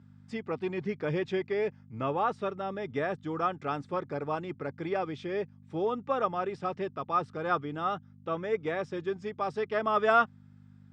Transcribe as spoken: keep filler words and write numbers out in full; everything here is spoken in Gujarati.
પ્રતિનિધિ કહે છે કે નવા સરનામે ગેસ જોડાણ ટ્રાન્સફર કરવાની પ્રક્રિયા વિશે ફોન પર અમારી સાથે તપાસ કર્યા વિના તમે ગેસ એજન્સી પાસે કેમ આવ્યા?